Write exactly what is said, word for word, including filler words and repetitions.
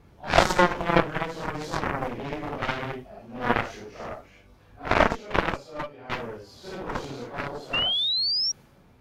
Also, my grace so recently gave away at no extra charge. I'm just showing that stuff behind it. Simple, it's just a couple steps.